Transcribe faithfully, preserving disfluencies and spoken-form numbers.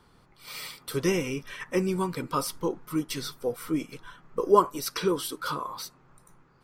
Today, anyone can pass boat bridges for free, but one is closed to cars.